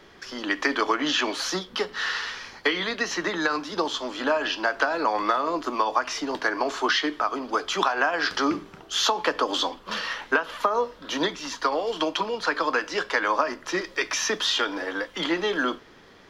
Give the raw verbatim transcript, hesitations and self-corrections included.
Il était de religion sikh et il est décédé lundi dans son village natal en Inde, mort accidentellement fauché par une voiture à l'âge de cent quatorze ans. La fin d'une existence dont tout le monde s'accorde à dire qu'elle aura été exceptionnelle. Il est né le